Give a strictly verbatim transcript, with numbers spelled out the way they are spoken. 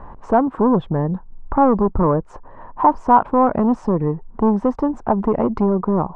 Some foolish men, probably poets, have sought for and asserted the existence of the ideal girl.